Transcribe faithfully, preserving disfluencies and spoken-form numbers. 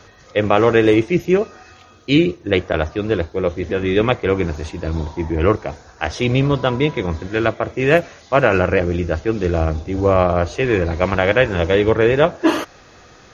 en valor el edificio y la instalación de la Escuela Oficial de Idiomas, que es lo que necesita el municipio de Lorca. Asimismo también que contemple las partidas para la rehabilitación de la antigua sede de la Cámara Agraria en la calle Corredera